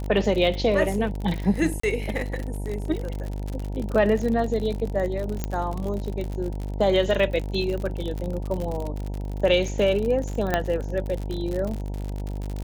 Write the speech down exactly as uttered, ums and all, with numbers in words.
Pero sería chévere, pues, ¿no? Sí, sí, sí, total. ¿Y cuál es una serie que te haya gustado mucho, que tú te hayas repetido? Porque yo tengo como tres series que me las he repetido